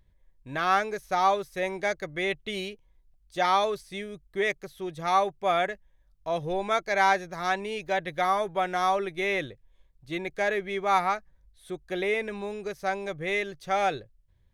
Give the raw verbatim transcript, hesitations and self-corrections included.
नाङ्ग साओ सेंगक बेटी चाओ सिउ क्वेक सुझावपर अहोमक राजधानी गढगाँव बनाओल गेल, जिनकर विवाह सुक्लेनमुंग सङ्ग भेल छल।